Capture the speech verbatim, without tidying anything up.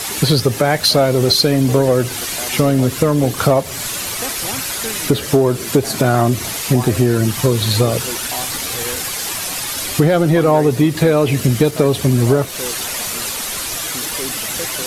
This is the back side of the same board, showing the thermal cup. This board fits down into here and closes up. We haven't hit all the details. You can get those from the ref